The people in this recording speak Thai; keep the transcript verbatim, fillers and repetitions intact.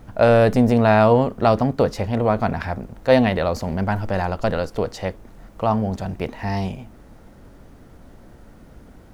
เออจริงๆแล้วเราต้องตรวจเช็คให้เรียบร้อยก่อนนะครับก็ยังไงเดี๋ยวเราส่งแม่บ้านเข้าไปแล้วแล้วก็เดี๋ยวเราตรวจเช็คกล้องวงจรปิดให้